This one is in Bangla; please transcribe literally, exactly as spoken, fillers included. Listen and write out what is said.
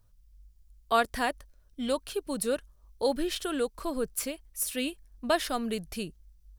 অর্থাৎ লক্ষ্মীপুজোর অভীষ্ট লক্ষ্য হচ্ছে শ্রী বা সমৃদ্ধি।